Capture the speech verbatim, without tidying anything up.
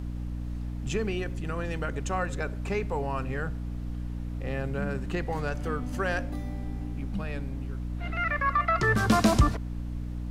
Jimmy, if you know anything about guitar, he's got the capo on here, and uh, the capo on that third fret. You playing your